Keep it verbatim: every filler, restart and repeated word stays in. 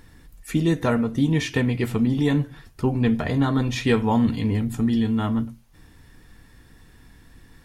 Viele dalmatinisch-stämmige Familien trugen den Beinamen Schiavone in ihrem Familiennamen.